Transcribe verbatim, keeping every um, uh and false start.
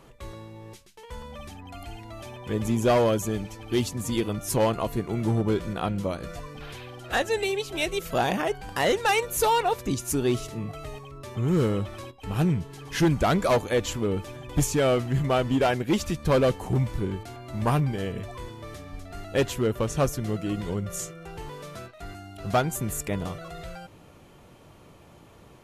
Wenn Sie sauer sind, richten Sie Ihren Zorn auf den ungehobelten Anwalt. Also nehme ich mir die Freiheit, all meinen Zorn auf dich zu richten. Äh, Mann, schönen Dank auch, Edgeworth. Bist ja mal wieder ein richtig toller Kumpel. Mann, ey. Edgeworth, was hast du nur gegen uns? Wanzenscanner.